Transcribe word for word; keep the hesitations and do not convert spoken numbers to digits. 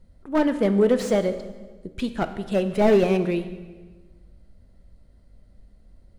One of them would have said it. The peacock became very angry.